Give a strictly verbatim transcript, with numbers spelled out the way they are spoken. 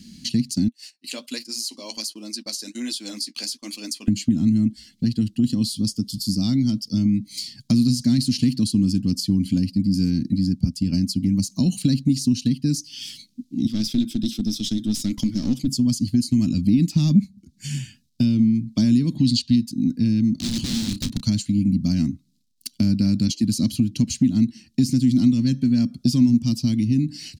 schlecht sein. Ich glaube, vielleicht ist es sogar auch was, wo dann Sebastian Hoeneß, wir werden uns die Pressekonferenz vor dem Spiel anhören, vielleicht auch durchaus was dazu zu sagen hat. Also das ist gar nicht so schlecht, aus so einer Situation vielleicht in diese, in diese Partie reinzugehen. Was auch vielleicht nicht so schlecht ist, ich weiß, Philipp, für dich wird das wahrscheinlich, du wirst sagen, komm, hör auf mit sowas, ich will es nur mal erwähnt haben. Ähm, Bayer Leverkusen spielt ähm, auch ein Pokalspiel gegen die Bayern. Äh, da, da steht das absolute Topspiel an. Ist natürlich ein anderer Wettbewerb, ist auch noch ein paar Tage hin.